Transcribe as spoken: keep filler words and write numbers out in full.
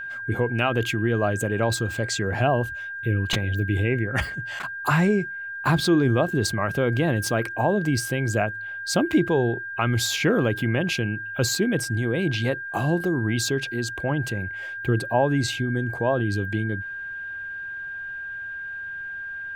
We hope now that you realize that it also affects your health, it'll change the behavior. I absolutely love this, Martha. Again, it's like all of these things that some people, I'm sure, like you mentioned, assume it's New Age, yet all the research is pointing towards all these human qualities of being a